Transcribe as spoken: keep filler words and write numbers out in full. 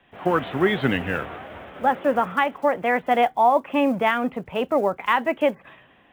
Court's reasoning here. Lester, the high court there said it all came down to paperwork. Advocates